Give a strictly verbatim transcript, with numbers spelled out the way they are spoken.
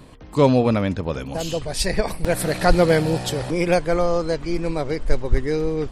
como buenamente podemos. Dando paseo, refrescándome mucho. Mira que lo de aquí no me afecta porque yo